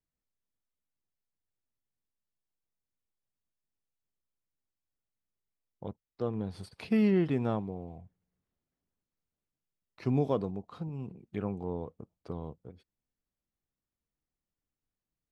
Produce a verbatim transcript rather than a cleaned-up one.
어떤 면에서 스케일이나 뭐 규모가 너무 큰 이런 거 어떤